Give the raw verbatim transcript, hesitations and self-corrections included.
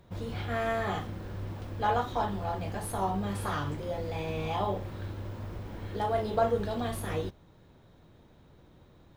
ที่ห้าแล้วละครของเราเนี่ยก็ซ้อมมาสามเดือนแล้วแล้ววันนี้บอลลูนก็มาสาย